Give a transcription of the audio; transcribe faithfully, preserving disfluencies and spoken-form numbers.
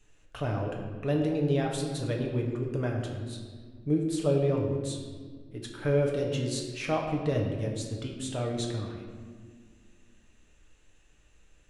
Cloud, blending in the absence of any wind with the mountains, moved slowly onwards, its curved edges sharply denned against the deep starry sky.